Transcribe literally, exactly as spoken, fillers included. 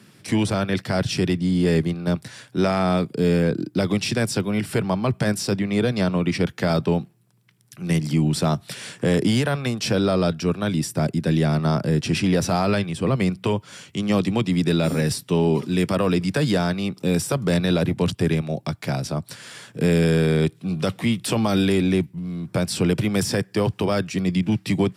chiusa nel carcere di Evin, la, eh, la coincidenza con il fermo a Malpensa di un iraniano ricercato negli U S A. Eh, Iran incella la giornalista italiana eh, Cecilia Sala in isolamento, ignoti motivi dell'arresto. Le parole di Tajani, eh, sta bene, la riporteremo a casa. Eh, da qui insomma le, le, penso le prime sette otto pagine di tutti